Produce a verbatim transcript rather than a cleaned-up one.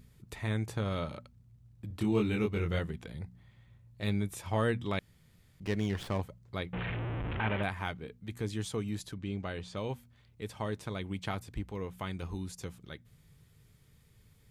tend to do a little bit of everything. And it's hard, like, getting yourself, like, out of that habit because you're so used to being by yourself. It's hard to, like, reach out to people to find the who's to, like,